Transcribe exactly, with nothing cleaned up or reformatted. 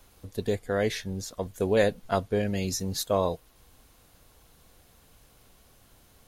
The decorations of the Wet are Burmese in style.